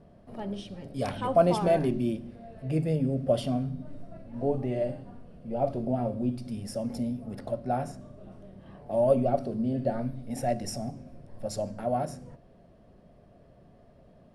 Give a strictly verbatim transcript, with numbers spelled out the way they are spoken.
Punishment. Yeah, How the punishment far? may be giving you portion. Go there. You have to go and weed the something with cutlass, or you have to kneel down inside the sun for some hours.